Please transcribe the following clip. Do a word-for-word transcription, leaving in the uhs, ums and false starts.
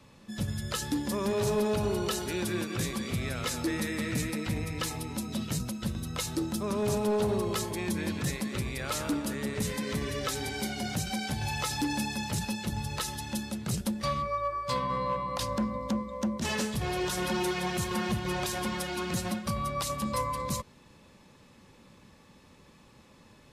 ओ फिर नहीं आते, ओ फिर नहीं आते।